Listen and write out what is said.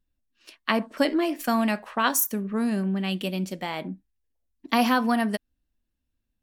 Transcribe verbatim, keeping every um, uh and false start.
I put my phone across the room when I get into bed. I have one of the